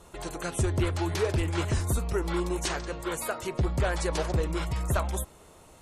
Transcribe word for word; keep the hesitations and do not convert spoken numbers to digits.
to capture the boy, you have me. Super mini chaka, press up, people can't jam over me.